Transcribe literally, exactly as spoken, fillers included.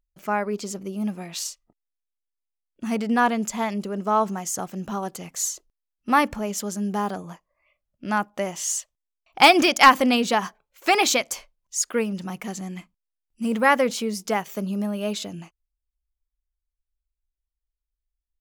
the far reaches of the universe. I did not intend to involve myself in politics. My place was in battle, not this. "End it, Athanasia! Finish it!" screamed my cousin. He'd rather choose death than humiliation.